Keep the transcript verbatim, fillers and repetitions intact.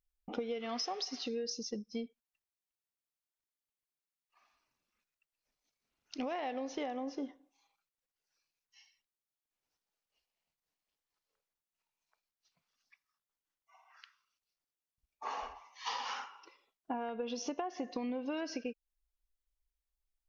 On peut y aller ensemble si tu veux, si ça te dit. Ouais, allons-y, allons-y. Euh, bah, je sais pas, c'est ton neveu, c'est quelque...